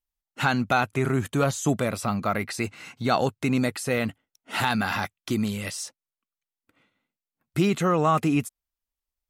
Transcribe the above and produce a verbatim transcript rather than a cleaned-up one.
Hän päätti ryhtyä supersankariksi ja otti nimekseen Hämähäkkimies. Peter laati itse